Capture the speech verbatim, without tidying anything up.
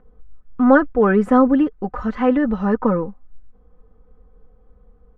মই পৰি যাওঁ বুলি ওখ ঠাইলৈ ভয় কৰোঁ।